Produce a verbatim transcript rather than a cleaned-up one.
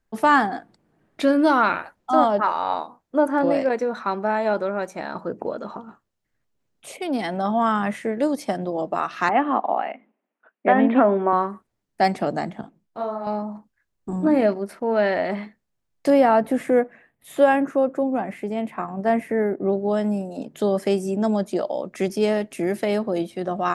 饭。真的啊，这么哦，好？那他那对，个这个航班要多少钱啊？回国的话，去年的话是六千多吧，还好哎，人单民币程吗？单程单程。哦，那嗯，也不错哎。对呀，就是虽然说中转时间长，但是如果你坐飞机那么久，直接直飞回去的话，